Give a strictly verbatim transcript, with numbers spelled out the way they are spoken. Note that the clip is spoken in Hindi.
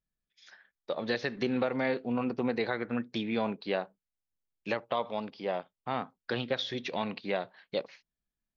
तो अब जैसे दिन भर में उन्होंने तुम्हें देखा कि तुमने टीवी ऑन किया, लैपटॉप ऑन किया, हाँ कहीं का स्विच ऑन किया, या